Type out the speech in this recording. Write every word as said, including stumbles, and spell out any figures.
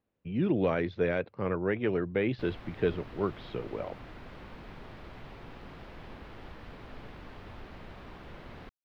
utilize that on a regular basis because it works so well.